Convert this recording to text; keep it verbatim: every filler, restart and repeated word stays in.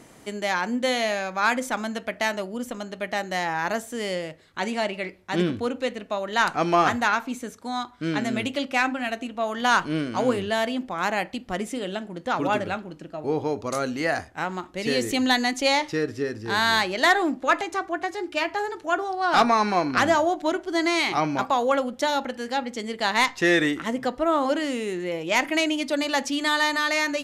இந்த அந்த வார்டு சம்பந்தப்பட்ட அந்த ஊர் சம்பந்தப்பட்ட அந்த அரசு அதிகாரிகள் அதுக்கு பொறுப்பேற்றிருப்பாவுல்ல அந்த ஆபீசர்ஸ்க்கும் அந்த மெடிக்கல் கேம்ப் நடத்திருப்பாவுல்ல அவ எல்லாரையும் பாராட்டி பரிசுகள் எல்லாம் கொடுத்து அவார்டு எல்லாம் கொடுத்துருக்காங்க. ஓஹோ பரவாயில்லையா. ஆமா பெரிய விஷயம்லாம் என்னாச்சே. சரி சரி எல்லாரும் போட்டாச்சா போட்டாச்சான்னு கேட்டாதானே போடுவோவா. ஆமா ஆமா அது அவ பொறுப்பு தானே. அப்ப அவளை உற்சாகப்படுத்துறதுக்கு அப்படி செஞ்சிருக்காங்க. சரி அதுக்கப்புறம் ஒரு ஏற்கனவே நீங்க சொன்னீங்களா சீனாலனாலே அந்த